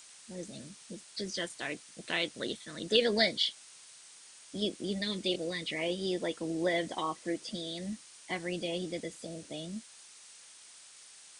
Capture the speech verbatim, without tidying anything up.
What is his name? He's just just died, died recently. David Lynch. You you know David Lynch, right? He like lived off routine every day. He did the same thing.